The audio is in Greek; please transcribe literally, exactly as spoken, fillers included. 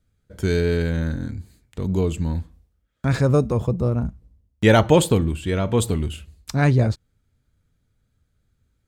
ε, τον κόσμο. Αχ, εδώ το έχω τώρα. Ιεραπόστολους, Ιεραπόστολους. Α, γεια σου.